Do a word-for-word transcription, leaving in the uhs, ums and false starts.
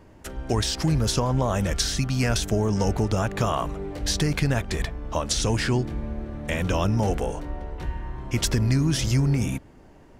or stream us online at C B S four local dot com. Stay connected on social and on mobile. It's the news you need